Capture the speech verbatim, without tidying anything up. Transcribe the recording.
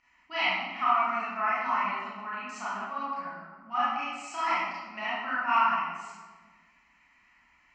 When, however, the bright light of the morning sun awoke her, what a sight met her eyes!